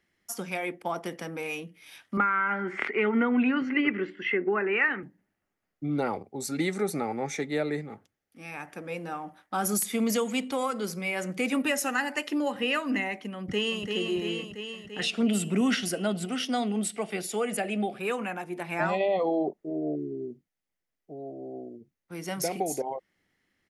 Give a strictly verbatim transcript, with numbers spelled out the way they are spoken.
gosto do Harry Potter também, mas eu não li os livros. Tu chegou a ler? Não, os livros não, não cheguei a ler, não. É, também não. Mas os filmes eu vi todos mesmo. Teve um personagem até que morreu, né? Que não tem... tem, tem, tem acho que um dos bruxos... Não, dos bruxos não. Um dos professores ali morreu, né? Na vida real. É, o... o, o Pois é, Dumbledore.